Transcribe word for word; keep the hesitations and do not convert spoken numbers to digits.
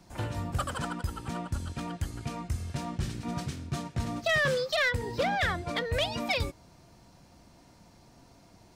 Yum, yum, yum! Amazing!